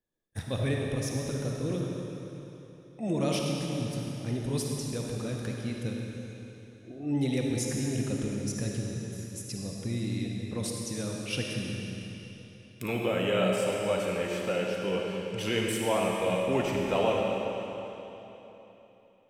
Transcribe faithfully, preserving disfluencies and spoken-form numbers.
во время просмотра которых мурашки бегут, а не просто тебя пугают какие-то нелепые скримеры, которые выскакивают из темноты и просто тебя шокируют. Ну да, я согласен, я считаю, что Джеймс Ван — это очень талантливый